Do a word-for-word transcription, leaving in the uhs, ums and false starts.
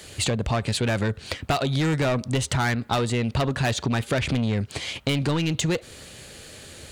we started the podcast, whatever. About a year ago, this time, I was in public high school, my freshman year. And going into it,